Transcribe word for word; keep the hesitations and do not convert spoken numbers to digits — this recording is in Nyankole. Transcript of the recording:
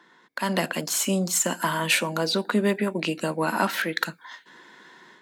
kandi akagitsingisa aha nshonga z'okweba eby'obugiga bwa Africa.